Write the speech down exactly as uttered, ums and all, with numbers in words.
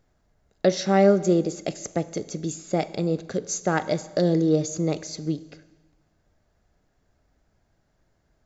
A trial date is expected to be set and it could start as early as next week.